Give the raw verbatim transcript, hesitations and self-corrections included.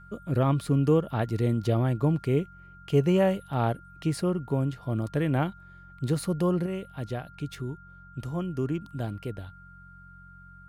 ᱨᱟᱢᱥᱩᱱᱫᱚᱨ ᱟᱡᱨᱮᱱ ᱡᱟᱣᱟᱭ ᱜᱚᱢᱠᱮ ᱠᱮᱫᱮᱭᱟᱭ ᱟᱨ ᱠᱤᱥᱳᱨᱜᱚᱧᱡᱽ ᱦᱚᱱᱚᱛ ᱨᱮᱱᱟᱜ ᱡᱚᱥᱳᱫᱚᱞ ᱨᱮ ᱟᱡᱟᱜ ᱠᱤᱪᱷᱩ ᱫᱷᱚᱱ ᱫᱩᱨᱤᱵᱽ ᱫᱟᱱ ᱠᱮᱫᱟ ᱾